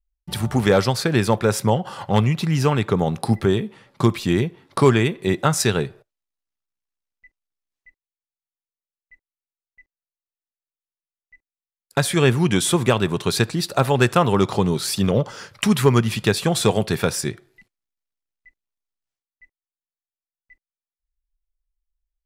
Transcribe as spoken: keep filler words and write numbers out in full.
Vous pouvez agencer les emplacements en utilisant les commandes couper, copier, coller et insérer. Assurez-vous de sauvegarder votre setlist avant d'éteindre le chrono, sinon toutes vos modifications seront effacées.